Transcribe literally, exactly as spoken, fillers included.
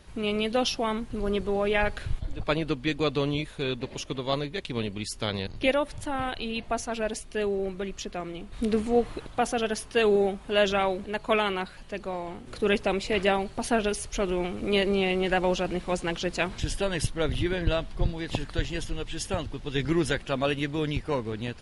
Nie, nie doszłam, bo nie było jak. Gdy pani dobiegła do nich, do poszkodowanych, w jakim oni byli stanie? Kierowca i pasażer z tyłu byli przytomni. Dwóch pasażer z tyłu leżał na kolanach tego, który tam siedział. Pasażer z przodu nie, nie, nie dawał żadnych oznak życia. Przystanek sprawdziłem lampką, mówię, czy ktoś nie stał na przystanku, po tych gruzach tam, ale nie było nikogo, nie?